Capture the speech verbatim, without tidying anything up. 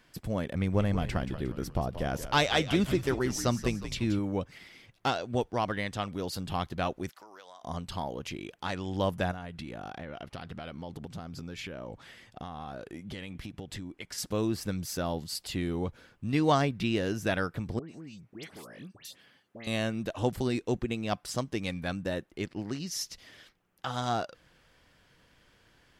point. I mean, what am I trying to do with this podcast? I, I do think there is something to uh, what Robert Anton Wilson talked about with guerrilla ontology. I love that idea. I, I've talked about it multiple times in the show. Uh, getting people to expose themselves to new ideas that are completely different, and hopefully opening up something in them that at least uh,